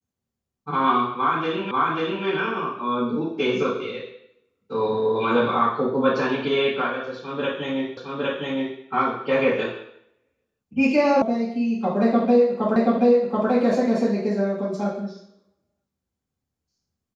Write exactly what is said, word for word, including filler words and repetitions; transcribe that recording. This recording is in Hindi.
हाँ, वहाँ दिन वहाँ दिन में ना अ, धूप तेज होती है, तो मतलब आंखों को बचाने के लिए काला चश्मा भी रख लेंगे, चश्मा भी रख लेंगे। हाँ, क्या कहते हो? ठीक है, अब है कि कपड़े कपड़े कपड़े कपड़े कपड़े कैसे कैसे लेके जाए अपन साथ में।